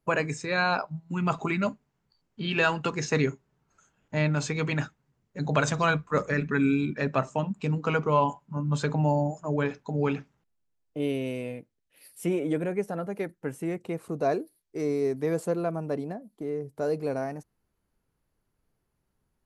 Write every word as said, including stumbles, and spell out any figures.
para que sea muy masculino y le da un toque serio. Eh, no sé qué opinas. En comparación con el, pro- el, el, el Parfum, que nunca lo he probado. No, no sé cómo, no huele, cómo huele. Eh, sí, yo creo que esta nota que percibes que es frutal eh, debe ser la mandarina que está declarada en